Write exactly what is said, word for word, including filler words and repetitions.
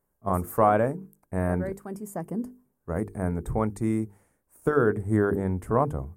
on Friday. And February twenty-second. Right, and the twenty-third here in Toronto.